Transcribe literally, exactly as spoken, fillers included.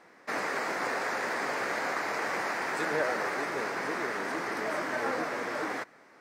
Zip here.